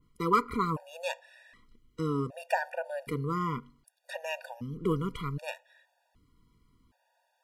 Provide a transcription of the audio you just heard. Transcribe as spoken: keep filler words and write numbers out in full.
แต่ว่าคราวนี้เนี่ยเอ่อมีการประเมินกันว่าคะแนนของโดนัลด์ทรัมป์เนี่ย